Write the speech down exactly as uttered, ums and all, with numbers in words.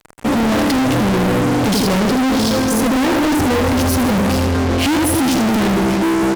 Ich wollte mich so weit als möglich zurück. Herzlichen Dank.